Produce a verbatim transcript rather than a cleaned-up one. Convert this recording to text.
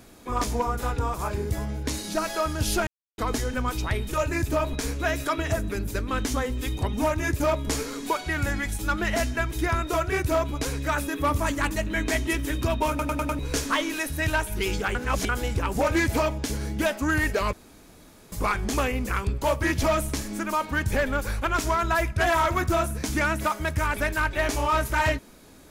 My phone on a high. Shut down me shine. Career them a try dull it up. Like a me heavens them a try to come run it up. But the lyrics na me head them can't done it up. Cause if a fire dead me ready to go burn. I listen I say I know me I hold it up. Get rid of bad mind and covetous. See them a pretend and I go on like they are with us. Can't stop me cause they not them all style.